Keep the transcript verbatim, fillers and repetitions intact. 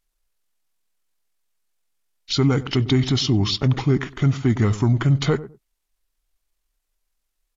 Select a data source and click Configure from Context.